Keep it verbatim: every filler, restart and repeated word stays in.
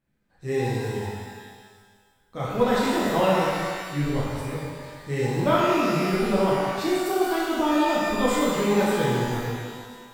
えー、が交代しても変わらないというところなんですね。えー、裏切りの理由というのは、新総裁の場合は今年のじゅうにがつが有効で、